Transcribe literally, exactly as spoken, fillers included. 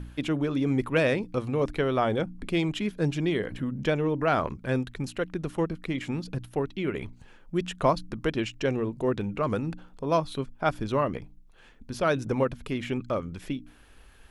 Major William McRae of North Carolina became chief engineer to General Brown and constructed the fortifications at Fort Erie, which cost the British General Gordon Drummond the loss of half his army, besides the mortification of defeat.